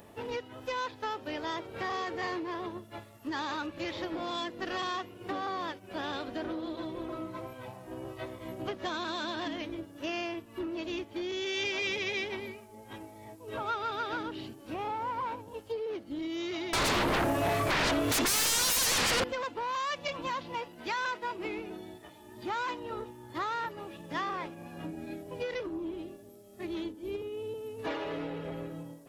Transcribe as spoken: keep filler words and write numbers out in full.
Не все, что было сказано, нам пришлось расстаться вдруг. Вдаль песня летит, наш день сидит. Глубокой нежной связаны, я не устану ждать, верни, приди.